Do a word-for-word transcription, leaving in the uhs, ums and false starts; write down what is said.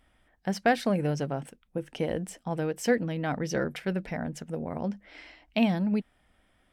especially those of us with kids, although it's certainly not reserved for the parents of the world. And we